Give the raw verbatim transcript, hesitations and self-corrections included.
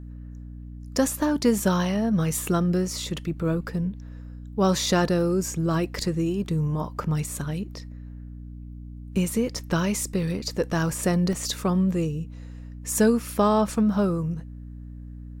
Dost thou desire my slumbers should be broken, while shadows like to thee do mock my sight? Is it thy spirit that thou sendest from thee, so far from home,